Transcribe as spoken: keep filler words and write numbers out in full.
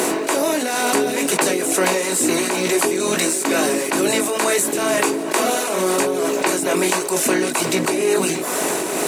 Don't lie, make it tell your friends, say you need a few this guy. Don't even waste time, uh, cause now me you go follow till the day we